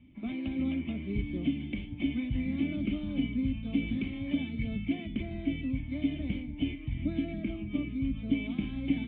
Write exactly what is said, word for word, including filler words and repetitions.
Báilalo al pasito, menéalo suavecito, negra, yo sé que tú quieres, muévelo un poquito, vaya.